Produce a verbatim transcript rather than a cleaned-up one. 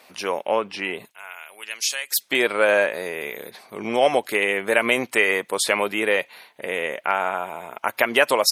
Oggi uh, William Shakespeare, eh, un uomo che veramente possiamo dire eh, ha, ha cambiato la